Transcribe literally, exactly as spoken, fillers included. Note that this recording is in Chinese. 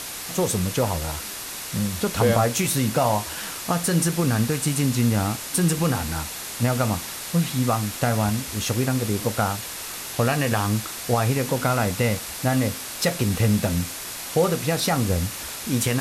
做什么就好了、啊，嗯，就坦白据实以告啊。啊，政治不难，对基进真正政治不难啊。你要干嘛？我希望台湾有属于咱个国家，和咱的人活迄个国家内底，咱的接近天堂，活得比较像人。以前。